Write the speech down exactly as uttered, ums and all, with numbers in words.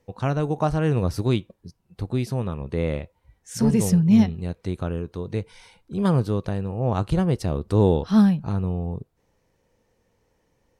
体を動かされるのがすごい得意そうなので、そうですよね。どんどん、うん、やっていかれると。で、今の状態のを諦めちゃうと、はい、あの、